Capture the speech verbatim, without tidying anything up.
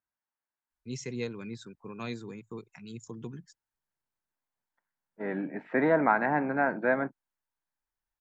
يعني ايه سيريال ويعني ايه سنكرونايز ويعني ايه يعني ايه فول دوبلكس؟ ال- السيريال معناها ان انا زي ما انت